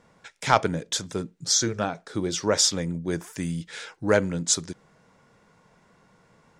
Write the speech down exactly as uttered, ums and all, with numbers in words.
cabinet, the Sunak who is wrestling with the remnants of the